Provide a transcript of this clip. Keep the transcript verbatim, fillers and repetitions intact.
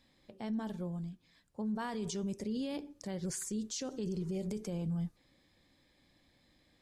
È marrone, con varie geometrie tra il rossiccio ed il verde tenue.